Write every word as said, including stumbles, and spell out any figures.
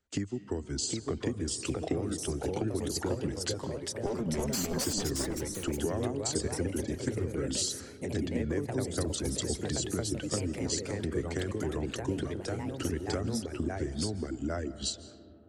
Evil prophets continues to call to the Congolese government all means necessary to rout security terrorists and enable thousands of displaced families in the camp around Goma to return to their normal lives.